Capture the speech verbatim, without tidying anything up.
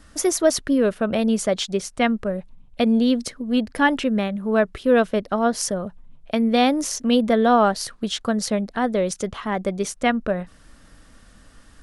Moses was pure from any such distemper, and lived with countrymen who were pure of it also, and thence made the laws which concerned others that had the distemper.